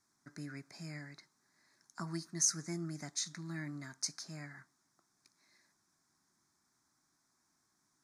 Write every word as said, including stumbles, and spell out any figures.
or be repaired, a weakness within me that should learn not to care.